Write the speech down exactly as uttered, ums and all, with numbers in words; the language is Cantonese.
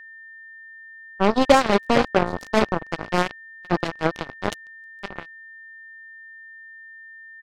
我依家喺西貢西貢大街，附近有停車場。